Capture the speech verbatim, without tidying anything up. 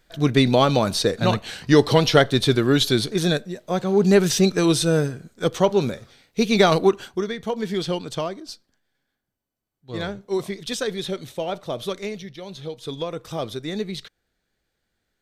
Would be my mindset. And Not the, you're contracted to the Roosters, isn't it? Like, I would never think there was a, a problem there. He can go. Would, would it be a problem if he was helping the Tigers? Well, you know, or if he, just say if he was helping five clubs, like Andrew Johns helps a lot of clubs. At the end of his